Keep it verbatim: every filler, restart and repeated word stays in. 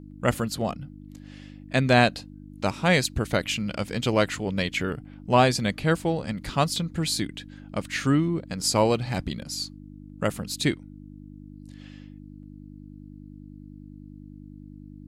Reference one. And that the highest perfection of intellectual nature lies in a careful and constant pursuit of true and solid happiness. Reference two.